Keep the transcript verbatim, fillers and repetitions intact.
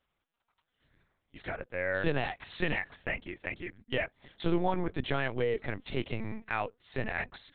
You've got it there. Synax. Synax, thank you, thank you. Yeah, so the one with the giant wave kind of taking out Synax